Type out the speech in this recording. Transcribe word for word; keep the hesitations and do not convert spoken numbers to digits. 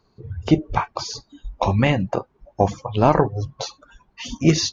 Kit Buck's command of Larwood is